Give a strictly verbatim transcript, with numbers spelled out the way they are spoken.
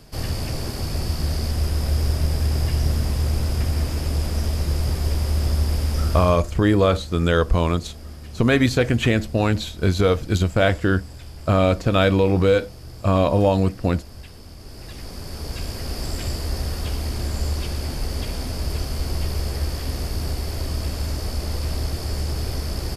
Uh, three less than their opponents. So maybe second chance points is a, is a factor uh, tonight a little bit, uh, along with points.